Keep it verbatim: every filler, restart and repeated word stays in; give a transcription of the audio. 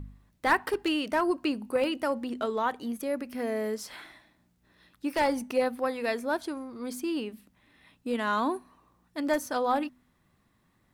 That could be, that would be great. That would be a lot easier because you guys give what you guys love to receive, you know? And that's a lot. E-